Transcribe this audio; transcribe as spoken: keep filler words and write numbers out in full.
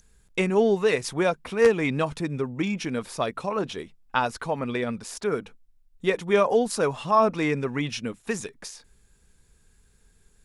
In all this, we are clearly not in the region of psychology, as commonly understood, yet we are also hardly in the region of physics.